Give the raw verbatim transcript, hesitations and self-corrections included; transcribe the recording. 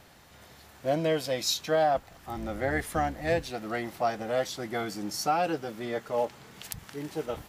Then there's a strap on the very front edge of the rain fly that actually goes inside of the vehicle into the